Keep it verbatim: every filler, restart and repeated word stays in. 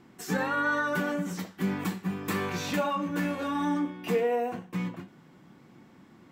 Sons, 'cause you really don't care.